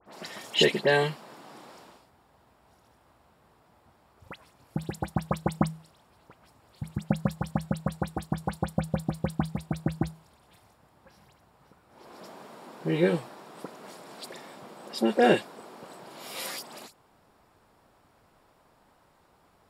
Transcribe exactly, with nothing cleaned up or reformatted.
Shake it down. There you go. It's not bad.